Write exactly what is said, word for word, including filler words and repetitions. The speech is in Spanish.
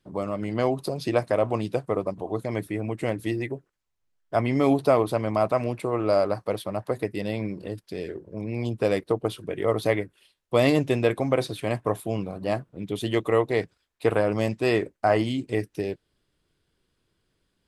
Bueno, a mí me gustan, sí, las caras bonitas, pero tampoco es que me fije mucho en el físico. A mí me gusta, o sea, me mata mucho la- las personas pues que tienen este, un intelecto pues superior, o sea, que pueden entender conversaciones profundas, ¿ya? Entonces yo creo que, que realmente ahí este,